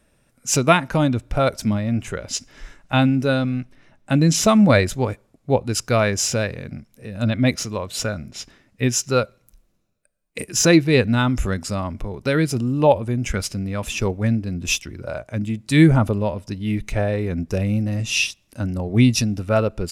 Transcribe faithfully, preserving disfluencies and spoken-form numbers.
So that kind of perked my interest. And um, and in some ways, what what this guy is saying, and it makes a lot of sense, is that, say Vietnam, for example, there is a lot of interest in the offshore wind industry there. And you do have a lot of the U K and Danish and Norwegian developers